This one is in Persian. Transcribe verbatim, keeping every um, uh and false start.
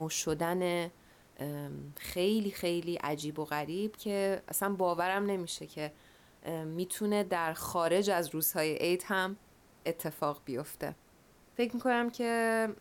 شدن خیلی خیلی عجیب و غریب که اصلا باورم نمیشه که میتونه در خارج از روزهای عید هم اتفاق بیفته. فکر میکنم که